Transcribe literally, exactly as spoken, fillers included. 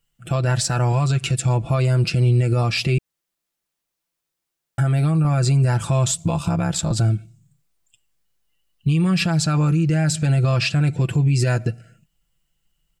تا در سرآغاز کتاب‌هایم چنین نگاشته همگان را از این درخواست باخبر سازم. نیما شهسواری دست به نگاشتن کتبی زد